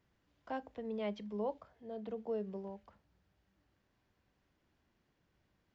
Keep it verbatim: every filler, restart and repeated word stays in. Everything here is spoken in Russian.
как поменять блок на другой блок